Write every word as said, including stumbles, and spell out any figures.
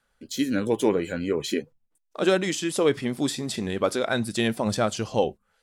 其实能够做的也很有限。啊，就在律师稍微平复心情的，也把这个案子渐渐放下之后，